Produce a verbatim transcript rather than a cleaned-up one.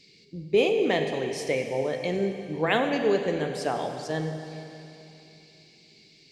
being mentally stable and grounded within themselves and